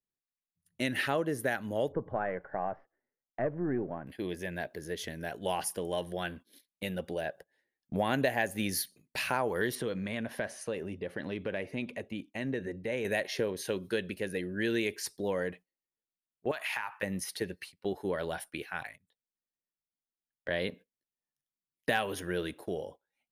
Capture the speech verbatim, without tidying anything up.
And how does that multiply across everyone who is in that position that lost a loved one in the blip? Wanda has these powers, so it manifests slightly differently. But I think at the end of the day, that show was so good because they really explored what happens to the people who are left behind, right? That was really cool.